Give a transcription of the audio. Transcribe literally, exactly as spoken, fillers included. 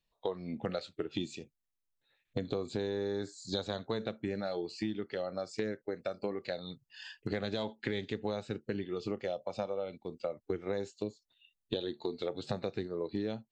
con, con la superficie. Entonces, ya se dan cuenta, piden auxilio, qué van a hacer, cuentan todo lo que han, lo que han hallado, creen que puede ser peligroso lo que va a pasar al encontrar pues restos y al encontrar pues tanta tecnología.